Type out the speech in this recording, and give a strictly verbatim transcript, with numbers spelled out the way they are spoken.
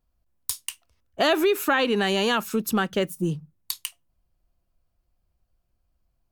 Every Friday na yam yam fruit market day.